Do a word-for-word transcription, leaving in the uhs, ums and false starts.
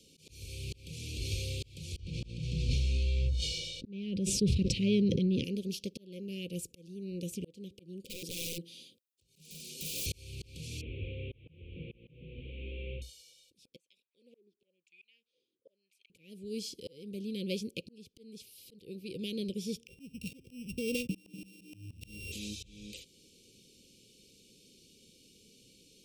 mehr das zu verteilen in die anderen Städte, Länder, dass Berlin, dass die Leute nach Berlin kommen sollen. Wo ich in Berlin, an welchen Ecken ich bin, ich finde irgendwie immer einen richtig